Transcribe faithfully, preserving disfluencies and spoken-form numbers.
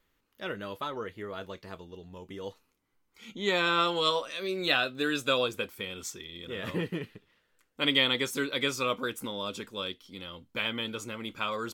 I don't know. If I were a hero, I'd like to have a little mobile. Yeah, well, I mean, yeah, there is always that fantasy, you know? Yeah. And again, I guess there, I guess it operates in the logic like, you know, Batman doesn't have any powers,